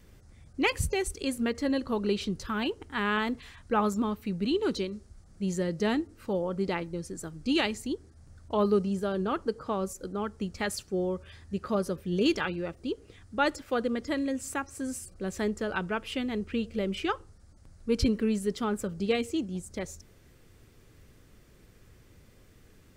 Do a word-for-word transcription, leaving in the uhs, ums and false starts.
Next test is maternal coagulation time and plasma fibrinogen. These are done for the diagnosis of D I C. Although these are not the cause, not the test for the cause of late I U F T, but for the maternal sepsis, placental abruption and preeclampsia, which increase the chance of D I C, these tests